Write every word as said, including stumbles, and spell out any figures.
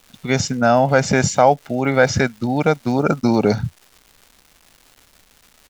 Porque senão vai ser sal puro e vai ser dura, dura, dura.